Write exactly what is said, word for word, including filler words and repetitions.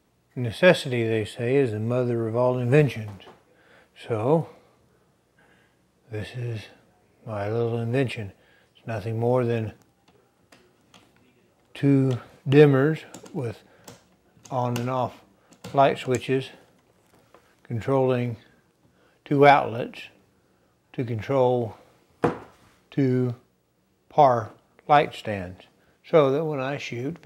Necessity, they say, is the mother of all inventions. So, this is my little invention. It's nothing more than two dimmers with on and off light switches controlling two outlets to control two par light stands, so that when I shoot